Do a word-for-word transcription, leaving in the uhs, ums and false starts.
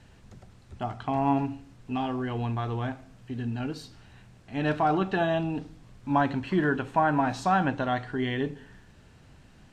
.com, not a real one by the way, if you didn't notice. And if I looked in my computer to find my assignment that I created,